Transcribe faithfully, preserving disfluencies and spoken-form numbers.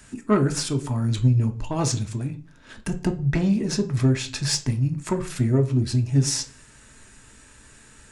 the Earth, so far as we know positively, that the bee is adverse to stinging for fear of losing his